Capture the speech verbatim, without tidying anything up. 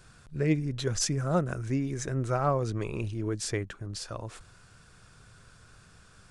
Lady Josiana these and thous me, he would say to himself.